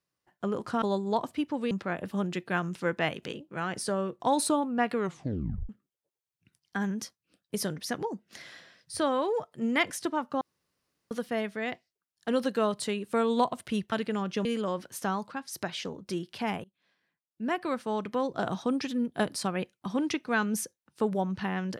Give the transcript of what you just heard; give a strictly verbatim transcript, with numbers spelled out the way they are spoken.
a little car. A lot of people read for of one hundred gram for a baby, right? So also mega and it's one hundred percent wool. So next up I've got another favourite, another go-to for a lot of people. Cardigan or jumper. Really love Stylecraft Special D K. Mega affordable at one hundred, uh, sorry, one hundred grams for one pound